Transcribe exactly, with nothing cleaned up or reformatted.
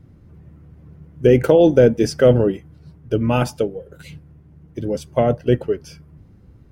They called that discovery the "masterwork": it was part liquid.